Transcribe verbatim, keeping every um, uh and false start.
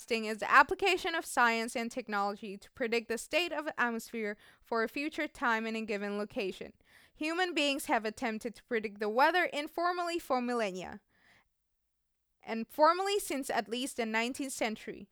is the application of science and technology to predict the state of the atmosphere for a future time in a given location. Human beings have attempted to predict the weather informally for millennia, and formally since at least the nineteenth century.